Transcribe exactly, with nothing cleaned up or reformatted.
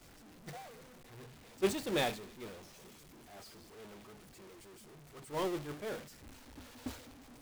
So just imagine, you know, ask a random group of teenagers, what's wrong with your parents?